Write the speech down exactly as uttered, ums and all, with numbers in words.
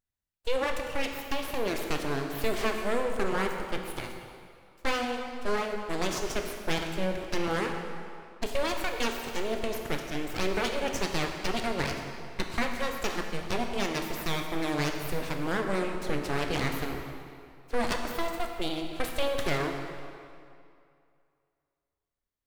Do you want to create space in your schedule to have room for more of the good stuff? Play, joy, relationships, gratitude, and more? If you answer yes to any of these questions, I invite you to check out Edit Your Life, a podcast to help you edit the unnecessary from your life so you have more room to enjoy the awesome. Through episodes with me, Christine Pill,